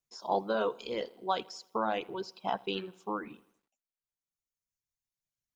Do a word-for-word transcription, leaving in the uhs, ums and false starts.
although it, like Sprite, was caffeine-free.